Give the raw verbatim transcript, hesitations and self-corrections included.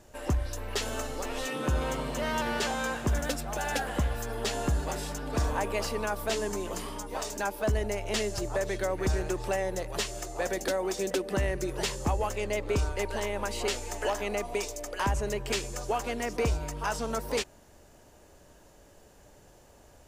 I guess you're not feeling me, not feeling that energy. Baby girl, we can do plan that. Baby girl, we can do plan B. I walk in that bitch, they playing my shit. Walk in that bitch, eyes on the kick. Walk in that bitch, eyes on the feet.